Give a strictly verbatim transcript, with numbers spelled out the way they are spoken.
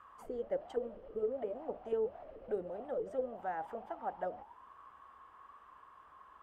xê tập trung hướng đến mục tiêu đổi mới nội dung và phương pháp hoạt động,